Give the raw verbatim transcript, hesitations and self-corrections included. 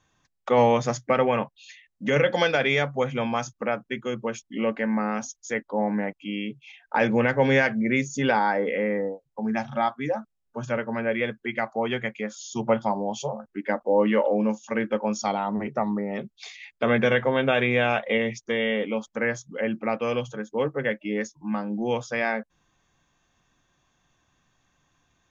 cosas, pero bueno, yo recomendaría pues lo más práctico y pues lo que más se come aquí. Alguna comida gris si la hay, eh, comida rápida, pues te recomendaría el pica pollo, que aquí es súper famoso, el pica pollo o uno frito con salami también. También te recomendaría este, los tres, el plato de los tres golpes, que aquí es mangú, o sea,